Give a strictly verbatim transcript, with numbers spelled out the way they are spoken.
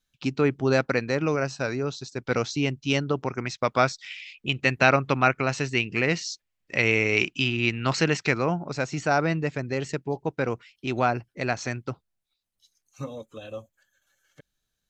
Quito y pude aprenderlo, gracias a Dios, este, pero sí entiendo porque mis papás intentaron tomar clases de inglés eh, y no se les quedó, o sea, sí saben defenderse poco, pero igual el acento. No, claro.